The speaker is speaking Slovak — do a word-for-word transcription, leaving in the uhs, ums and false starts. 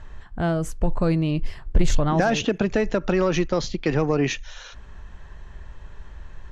spokojní. Prišlo naozaj... Ja ešte pri tejto príležitosti, keď hovoríš